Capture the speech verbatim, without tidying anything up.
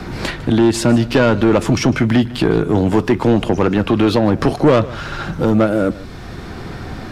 Les syndicats de la fonction publique ont voté contre, voilà bientôt deux ans. Et pourquoi euh, bah,